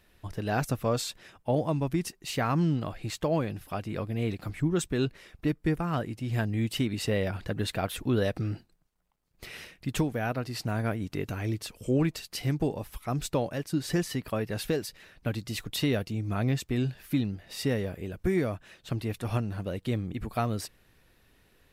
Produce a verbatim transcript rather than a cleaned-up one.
og The Last of Us, og om hvorvidt charmen og historien fra de originale computerspil blev bevaret i de her nye tv-serier, der blev skabt ud af dem. De to værter de snakker i et dejligt, roligt tempo og fremstår altid selvsikre i deres felt, når de diskuterer de mange spil, film, serier eller bøger, som de efterhånden har været igennem i programmet.